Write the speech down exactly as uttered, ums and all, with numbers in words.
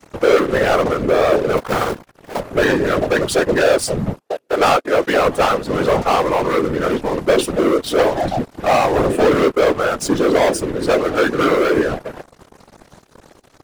third me out of him and, uh, you know, kind of make, you know, make him second guess and, and not, you know, be on time. So he's on time and on rhythm. You know, he's one of the best to do it. So, uh, we're looking forward to it, though, man. C J's awesome. He's having a great career already.